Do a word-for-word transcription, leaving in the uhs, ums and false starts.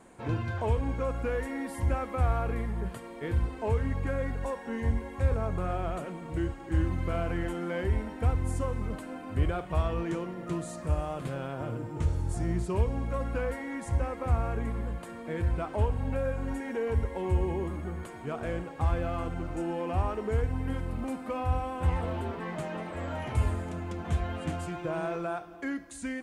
Mut onko teistä väärin, et oikein opin elämään? Nyt ympärillein katson, minä paljon tuskaa näen. Siis onko teistä väärin, että onnellinen on ja en ajan vuolaan mennyt mukaan? Siksi täällä yksin